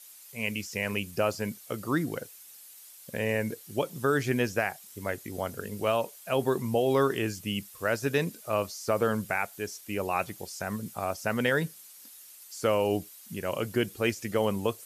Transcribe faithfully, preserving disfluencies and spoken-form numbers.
Andy Stanley doesn't agree with. And what version is that, you might be wondering? Well, Albert Mohler is the president of Southern Baptist Theological Sem- uh, Seminary. So, you know, a good place to go and look